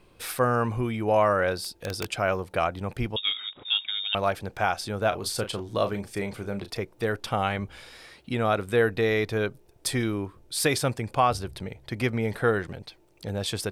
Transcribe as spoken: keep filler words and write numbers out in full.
affirm who you are as as a child of God. You know, people in my life in the past, you know, that was such a loving thing for them to take their time, you know, out of their day to to say something positive to me, to give me encouragement. And that's just a